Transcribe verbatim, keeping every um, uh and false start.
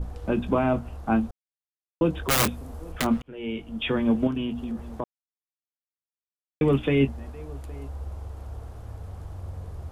as well, and good scores from play, ensuring a one eighteen. They will face